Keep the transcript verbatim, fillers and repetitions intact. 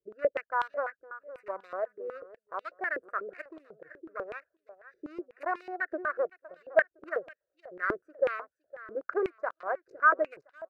नियतकाः स्वमार्गे अवकरसंहतिं दृष्ट्वा शीघ्रमेव ततः परिवर्त्य नासिकां मुखं च आच्छादयन्